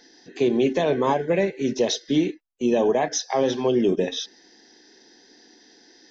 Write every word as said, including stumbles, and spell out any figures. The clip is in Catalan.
Que imita el marbre i jaspi i daurats a les motllures.